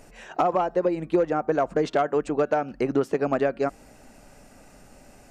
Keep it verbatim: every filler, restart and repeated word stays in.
अब आते भाई इनकी ओर, जहाँ पे लफड़ा स्टार्ट हो चुका था, एक दूसरे का मजाक किया।